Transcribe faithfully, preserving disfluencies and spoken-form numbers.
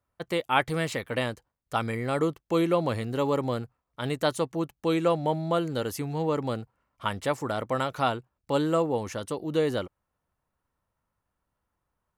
ते आठव्या शेंकड्यांत तमिळनाडूंत पयलो महेंद्रवर्मन आनी ताचो पूत पयलो मम्मल नरसिंहवर्मन हांच्या फुडारपणाखाल पल्लव वंशाचो उदय जालो.